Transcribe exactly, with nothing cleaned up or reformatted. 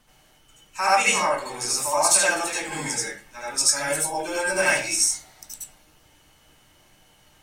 Happy hardcore is a fast style of techno music that was kind of popular in the nineties.